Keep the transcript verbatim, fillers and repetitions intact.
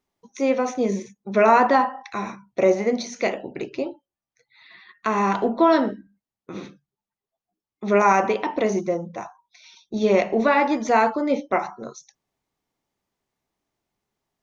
je vlastně vláda a prezident České republiky a úkolem vlády a prezidenta je uvádět zákony v platnost.